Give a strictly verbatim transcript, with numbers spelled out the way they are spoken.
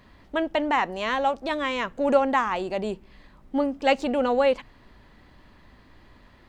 มันเป็นแบบนี้แล้วยังไงอ่ะกูโดนด่าอีกอะดิมึงแล้วคิดดูนะเว้ย